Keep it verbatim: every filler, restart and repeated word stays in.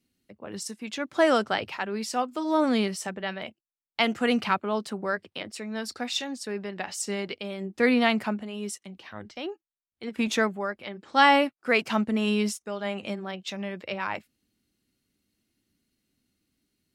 Like, what does the future of play look like? How do we solve the loneliness epidemic? And putting capital to work answering those questions. So we've invested in thirty-nine companies and counting in the future of work and play. Great companies building in like generative A I